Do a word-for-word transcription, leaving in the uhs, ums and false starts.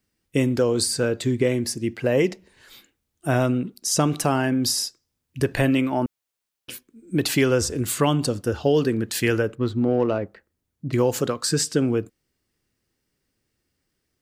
in those uh, two games that he played. Um, sometimes, depending on midfielders in front of the holding midfielder, it was more like the orthodox system with